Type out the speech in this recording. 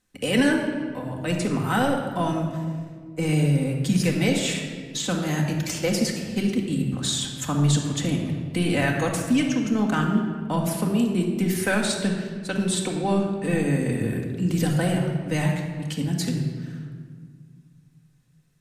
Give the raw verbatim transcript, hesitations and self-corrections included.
andet og rigtig meget om øh, Gilgamesh, som er et klassisk helteepos fra Mesopotamien. Det er godt fire tusind år gammel, og formentlig det første sådan store øh, litterære værk, vi kender til.